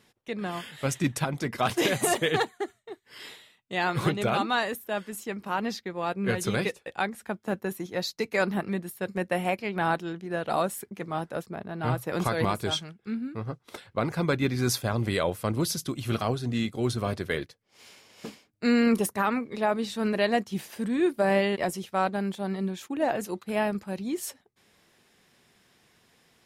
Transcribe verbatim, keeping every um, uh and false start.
Genau. Was die Tante gerade erzählt. Ja, meine Mama ist da ein bisschen panisch geworden, ja, weil die Recht. Angst gehabt hat, dass ich ersticke und hat mir das dann mit der Häkelnadel wieder rausgemacht aus meiner Nase ja, und pragmatisch. Solche Sachen. Mhm. Wann kam bei dir dieses Fernweh auf? Wann wusstest du, ich will raus in die große, weite Welt? Das kam, glaube ich, schon relativ früh, weil also ich war dann schon in der Schule als Au-pair in Paris.